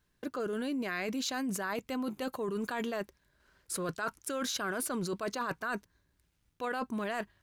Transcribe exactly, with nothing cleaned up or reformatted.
करूनय न्यायाधीशान जायते मुद्दे खोडून काडल्यात. स्वताक चड शाणो समजूप्याच्या हातांत पडप म्हळ्यार